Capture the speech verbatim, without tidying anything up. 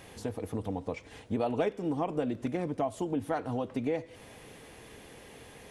صيف ألفين وثمانية عشر. يبقى لغايه النهارده الاتجاه بتاع السوق بالفعل هو اتجاه